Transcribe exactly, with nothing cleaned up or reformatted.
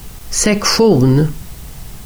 sektion